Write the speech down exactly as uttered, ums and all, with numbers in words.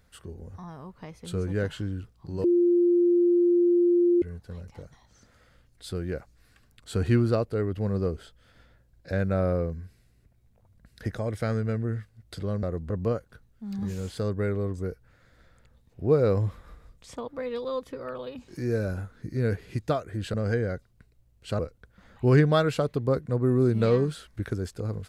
school one. Oh, okay. So, so you like actually low or anything like goodness. that. So yeah, so he was out there with one of those, and um, he called a family member to learn about a buck, mm. you know, celebrate a little bit. Well, celebrate a little too early. Yeah, you know, he thought he should know. Hey, I shot a buck. Well, he might have shot the buck. Nobody really yeah. knows because they still haven't